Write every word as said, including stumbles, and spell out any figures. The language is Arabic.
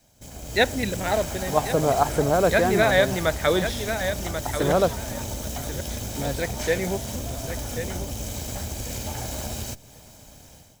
يا ابني اللي معاه ربنا احسن احسنها لك يا ابني بقى يا ابني ما تحاولش يا ابني بقى يا ابني ما تحاولش احسنها لك. ما تراك التاني اهو تراك التاني اهو